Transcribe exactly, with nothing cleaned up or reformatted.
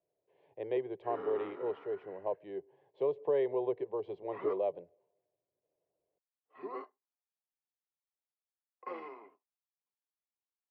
And maybe the Tom Brady illustration will help you. So let's pray, and we'll look at verses one through eleven.